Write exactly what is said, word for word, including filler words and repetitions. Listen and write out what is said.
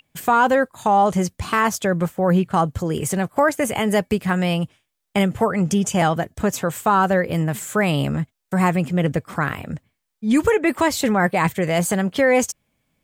father called his pastor before he called police. And of course, this ends up becoming an important detail that puts her father in the frame for having committed the crime. You put a big question mark after this, and I'm curious,